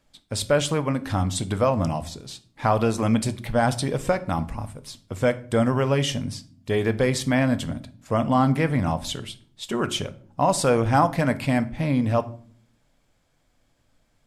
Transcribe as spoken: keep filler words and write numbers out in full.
especially when it comes to development offices. How does limited capacity affect nonprofits, affect donor relations, database management, frontline giving officers, stewardship? Also, how can a campaign help